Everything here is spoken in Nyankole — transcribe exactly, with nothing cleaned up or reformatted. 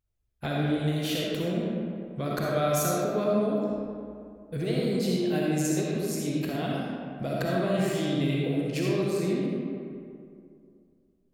abiri n'eshatu bakabaasa kubaho baingi abaizire kuziika bakaba bajwaire omujoozi